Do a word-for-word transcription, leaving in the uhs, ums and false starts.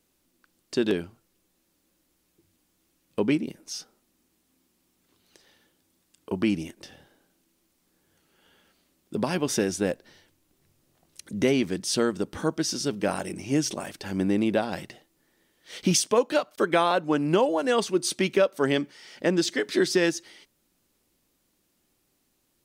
to do? Obedience. Obedient. The Bible says that David served the purposes of God in his lifetime, and then he died. He spoke up for God when no one else would speak up for him. And the scripture says